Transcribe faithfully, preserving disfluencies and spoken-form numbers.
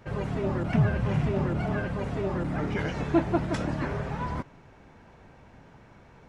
Theater, political theater, political theater. Okay.